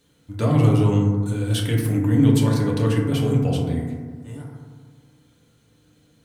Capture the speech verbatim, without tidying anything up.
Daar zou zo'n uh, Escape from Gringotts-achtige attractie best wel in passen, denk ik. Ja.